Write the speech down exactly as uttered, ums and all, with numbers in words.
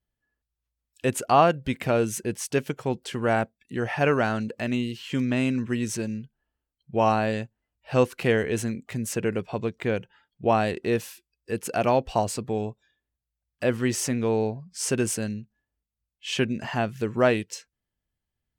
It's odd because it's difficult to wrap your head around any humane reason why healthcare isn't considered a public good, why, if it's at all possible, every single citizen shouldn't have the right